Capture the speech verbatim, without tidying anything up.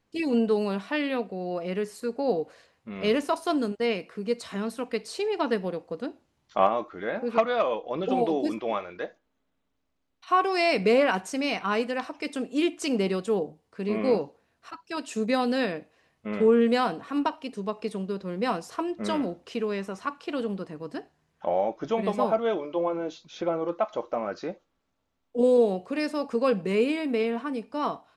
ski 운동을 하려고 애를 쓰고 음. 애를 썼었는데 그게 자연스럽게 취미가 돼 버렸거든. 아, 그래? 그래서 하루에 어느 어, 정도 그 운동하는데? 하루에 매일 아침에 아이들을 학교에 좀 일찍 내려줘. 음, 그리고 학교 주변을 음, 돌면 한 바퀴 두 바퀴 정도 돌면 음. 삼 점 오 킬로미터에서 사 킬로미터 정도 되거든. 어, 그 정도면 그래서 하루에 운동하는 시, 시간으로 딱 적당하지? 어, 그래서 그걸 매일매일 하니까